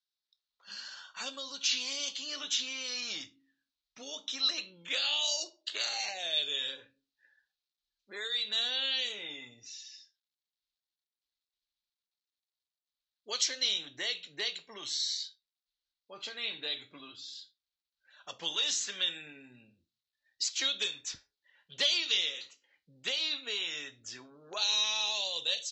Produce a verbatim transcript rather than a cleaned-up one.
Ai, meu luthier, quem é luthier aí? Pô, que legal, cara! Very nice! What's your name? Deg, Deg Plus. What's your name, Deg Plus? A policeman. Student. David. David. Wow, that's